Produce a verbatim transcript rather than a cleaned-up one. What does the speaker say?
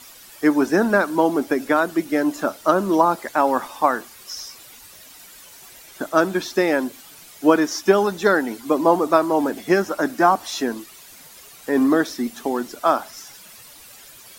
It was in that moment that God began to unlock our hearts, to understand what is still a journey, but moment by moment, his adoption and mercy towards us.